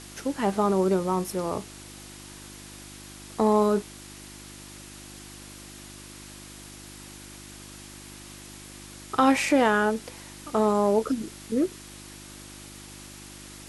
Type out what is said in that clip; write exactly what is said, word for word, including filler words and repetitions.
初排放的我有点忘记了。呃，啊，是呀，呃，我可能，嗯。